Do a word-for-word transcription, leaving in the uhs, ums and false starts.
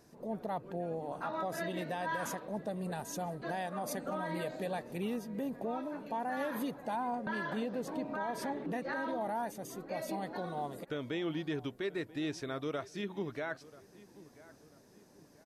contrapor a possibilidade dessa contaminação da nossa economia pela crise, bem como para evitar medidas que possam deteriorar essa situação econômica. Também o líder do P D T, senador Arcir Gurgax,